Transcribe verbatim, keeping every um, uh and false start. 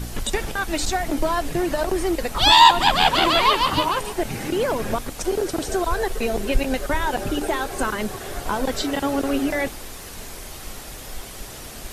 stripped off his shirt and glove, threw those into the crowd, and ran across the field while the teams were still on the field, giving the crowd a peace out sign. I'll let you know when we hear it.